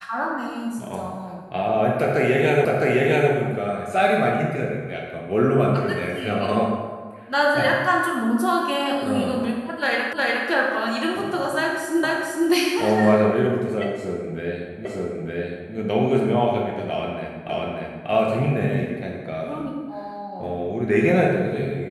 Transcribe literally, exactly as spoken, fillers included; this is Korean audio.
잘하네, 어. 진짜. 아, 딱딱 얘기하다, 딱딱 얘기하다 보니까 쌀이 많이 힌트가 됐네. 약간 뭘로 아, 만들었냐. 그치. 어. 나 지금 아, 약간 좀 멍청하게, 어, 이거 어, 밀가루다, 이렇게, 이렇게 할 거야. 이름부터가 쌀국수인데, 쌀국수인데. 어, 맞아. 이름부터 쌀국수였는데, 쌀국수였는데. 이거 너무 그래서 명확하게 또 나왔네. 나왔네. 아, 재밌네. 이렇게 하니까. 그러니까. 어, 우리 네 개나 했던 거지?